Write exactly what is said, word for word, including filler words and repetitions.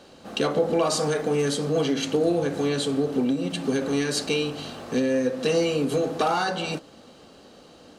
Que a população reconheça um bom gestor, reconheça um bom político, reconheça quem é, tem vontade